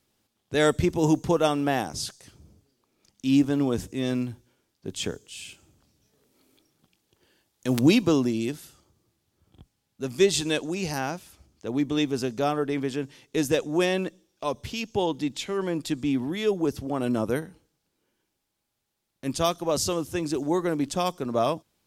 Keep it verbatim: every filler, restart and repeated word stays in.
There are people who put on masks, even within the church. And we believe, the vision that we have, that we believe is a God-ordained vision, is that when a people determine to be real with one another and talk about some of the things that we're going to be talking about,